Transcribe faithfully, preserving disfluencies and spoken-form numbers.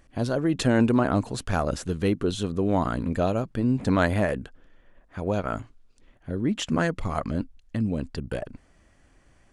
As I returned to my uncle's palace, the vapors of the wine got up into my head. However, I reached my apartment and went to bed.